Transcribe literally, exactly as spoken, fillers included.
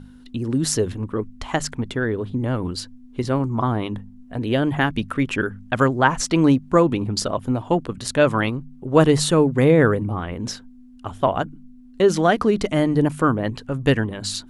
elusive and grotesque material he knows, his own mind, and the unhappy creature everlastingly probing himself in the hope of discovering what is so rare in minds, a thought, is likely to end in a ferment of bitterness.